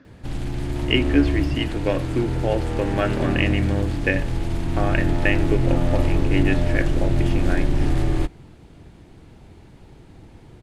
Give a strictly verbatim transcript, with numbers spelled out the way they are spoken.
Acres receive about two calls per month on animals that are entangled or caught in cages, traps or fishing lines.